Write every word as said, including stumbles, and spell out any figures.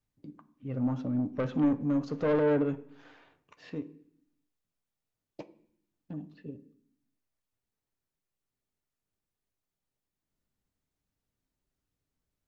Y hermoso, por eso me, me gusta todo lo verde. Sí, eh, sí.